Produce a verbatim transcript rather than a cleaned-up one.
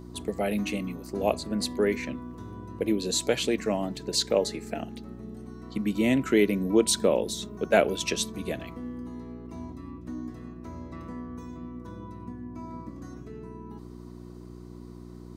was providing Jamie with lots of inspiration, but he was especially drawn to the skulls he found. He began creating wood skulls, but that was just the beginning.